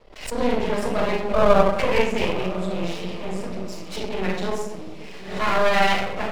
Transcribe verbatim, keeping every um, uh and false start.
Samozřejmě můžeme se bavit o krizi nejrůznějších institucí, včetně manželství, ale tak